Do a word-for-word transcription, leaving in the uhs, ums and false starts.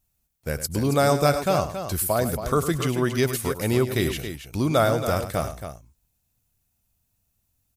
That's Blue Nile dot com to find the perfect jewelry gift for any occasion. Blue Nile dot com.